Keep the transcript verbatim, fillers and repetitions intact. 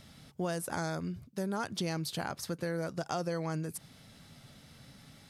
was um, they're not jam straps, but they're the other one that's